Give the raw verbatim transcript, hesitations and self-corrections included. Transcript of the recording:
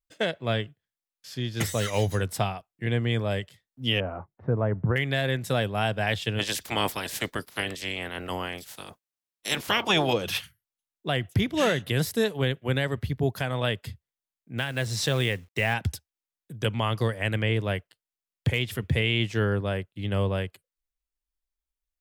like she's just like over the top. You know what I mean? Like yeah, to like bring that into like live action, it just come off like super cringy and annoying. So it probably would. Like people are against it when whenever people kind of like not necessarily adapt the manga or anime like page for page or like you know like